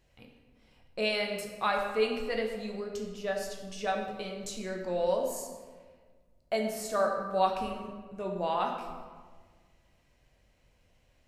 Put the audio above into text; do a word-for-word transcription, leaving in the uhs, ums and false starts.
And I think that if you were to just jump into your goals and start walking the walk,